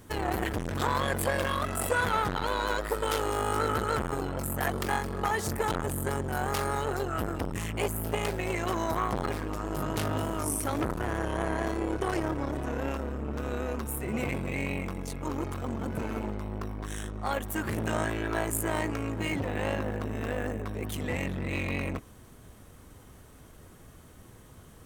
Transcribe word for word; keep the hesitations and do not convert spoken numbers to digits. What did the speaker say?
Hatıram saklı, senden başkasını istemiyorum. Sana ben doyamadım, seni hiç unutamadım. Artık dönmesen bile beklerim.